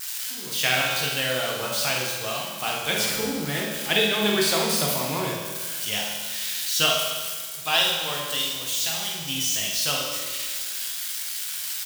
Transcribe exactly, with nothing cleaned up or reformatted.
Shout out to their uh, website as well. That's cool, man. I didn't know they were selling stuff online. Yeah. So, By the Board, they were selling these things. So,